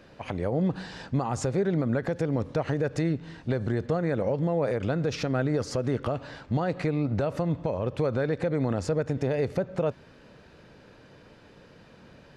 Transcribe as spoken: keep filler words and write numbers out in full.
اليوم مع سفير المملكة المتحدة لبريطانيا العظمى وإيرلندا الشمالية الصديقة مايكل دافنبورت، وذلك بمناسبة انتهاء فترة